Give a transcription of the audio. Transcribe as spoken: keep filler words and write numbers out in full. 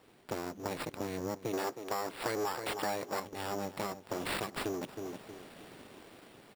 uh, basically looking at our free market rate right now. We've got the section